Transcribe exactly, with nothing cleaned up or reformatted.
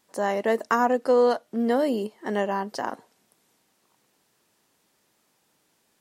Roedd arogl nwy yn yr ardal.